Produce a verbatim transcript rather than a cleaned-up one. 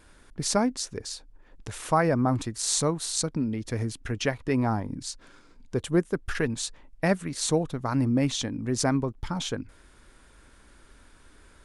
Besides this, the fire mounted so suddenly to his projecting eyes that with the prince every sort of animation resembled passion.